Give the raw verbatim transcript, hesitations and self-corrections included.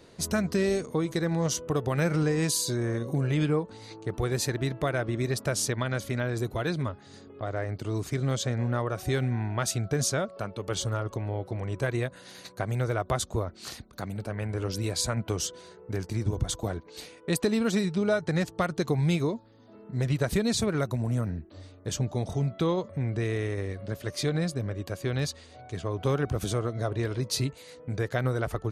instante, hoy queremos proponerles eh, un libro que puede servir para vivir estas semanas finales de Cuaresma, para introducirnos en una oración más intensa, tanto personal como comunitaria, camino de la Pascua, camino también de los días santos del Triduo Pascual. Este libro se titula Tened parte conmigo, Meditaciones sobre la comunión. Es un conjunto de reflexiones, de meditaciones, que su autor, el profesor Gabriel Ricci, decano de la Facultad